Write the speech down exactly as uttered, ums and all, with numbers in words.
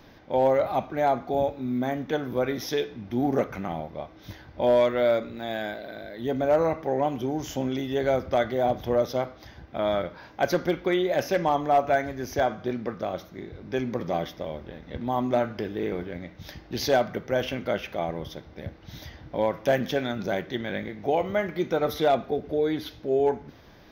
और अपने आप को मेंटल वरी से दूर रखना होगा। और ये मेरा प्रोग्राम ज़रूर सुन लीजिएगा ताकि आप थोड़ा सा अच्छा, फिर कोई ऐसे मामला आएंगे जिससे आप दिल बर्दाश्त दिल बर्दाश्त हो जाएंगे, मामला डिले हो जाएंगे, जिससे आप डिप्रेशन का शिकार हो सकते हैं और टेंशन एंजाइटी में रहेंगे। गवर्नमेंट की तरफ से आपको कोई सपोर्ट